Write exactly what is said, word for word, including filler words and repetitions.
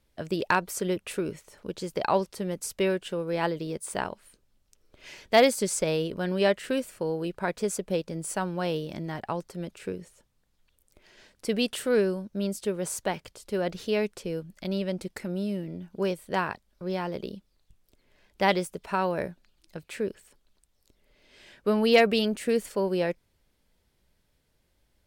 of the absolute truth, which is the ultimate spiritual reality itself. That is to say, when we are truthful, we participate in some way in that ultimate truth. To be true means to respect, to adhere to, and even to commune with that reality. That is the power of truth. When we are being truthful, we are